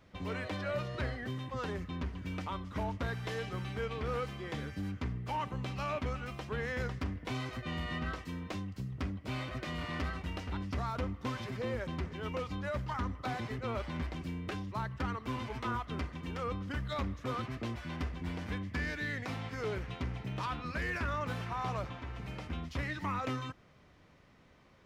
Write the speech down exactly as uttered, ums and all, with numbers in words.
but it just ain't funny. I'm caught back in the middle again, gone from lover to friend. I try to push ahead, but still I'm backing up. It's like trying to move a mountain in a pickup truck. If it did any good, I'd lay down and holler, change my